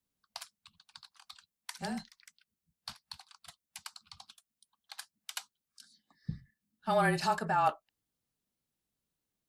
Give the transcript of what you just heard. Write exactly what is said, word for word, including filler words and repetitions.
Okay. I wanted to talk about